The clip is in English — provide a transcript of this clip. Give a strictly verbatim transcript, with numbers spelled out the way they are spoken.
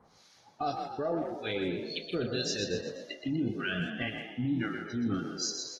Off-Broadway, he produced "Immigrant" and "Neither Demons".